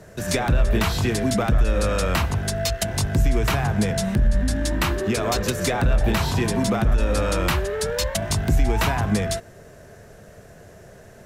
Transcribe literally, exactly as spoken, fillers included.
Just got up and shit. We about to uh, see what's happening. Yo, I just got up and shit. We about to uh, see what's happening.